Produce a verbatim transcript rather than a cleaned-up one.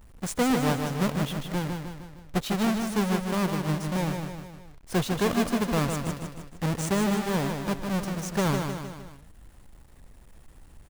The stable was not much to go, but she wanted to see her father once more. So she got into the basket, and it sailed away up into the sky.